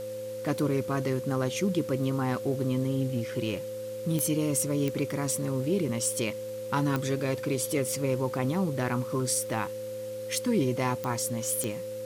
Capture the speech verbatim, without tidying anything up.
которые падают на лачуги, поднимая огненные вихри. Не теряя своей прекрасной уверенности, она обжигает крестец своего коня ударом хлыста. Что ей до опасности?